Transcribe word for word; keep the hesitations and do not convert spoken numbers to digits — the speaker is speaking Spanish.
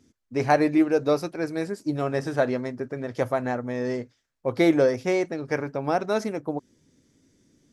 dejar el libro dos o tres meses y no necesariamente tener que afanarme de, ok, lo dejé, tengo que retomar, no, sino como